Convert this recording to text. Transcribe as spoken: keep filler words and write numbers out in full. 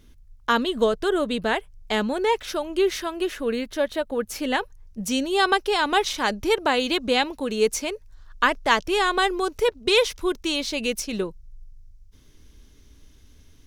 আমি গত রবিবার এমন এক সঙ্গীর সঙ্গে শরীরচর্চা করছিলাম যিনি আমাকে আমার সাধ্যের বাইরে ব্যায়াম করিয়েছেন আর তাতে আমার মধ্যে বেশ ফুর্তি এসে গেছিল।